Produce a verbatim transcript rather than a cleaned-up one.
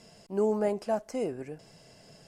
Nomenklatur.